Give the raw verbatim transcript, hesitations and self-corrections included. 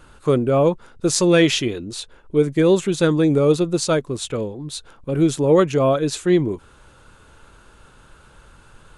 Fundo, the Selacians, with gills resembling those of the cyclostomes, but whose lower jaw is free-moving.